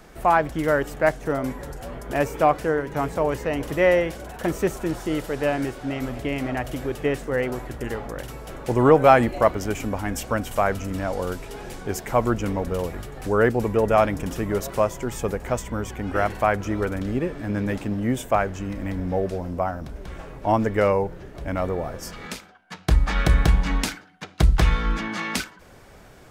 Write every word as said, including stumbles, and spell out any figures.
five gigahertz spectrum, as Doctor Jeonseo was saying today, consistency for them is the name of the game, and I think with this we're able to deliver it. Well, the real value proposition behind Sprint's five G network is coverage and mobility. We're able to build out in contiguous clusters so that customers can grab five G where they need it, and then they can use five G in a mobile environment, on the go and otherwise.